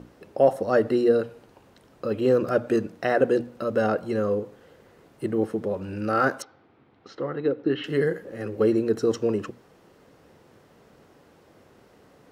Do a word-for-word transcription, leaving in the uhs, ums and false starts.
awful idea. Again, I've been adamant about, you know, indoor football not starting up this year and waiting until twenty twenty.